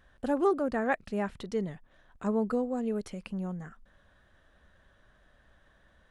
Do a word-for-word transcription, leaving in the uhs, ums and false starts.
But I will go directly after dinner. I will go while you are taking your nap.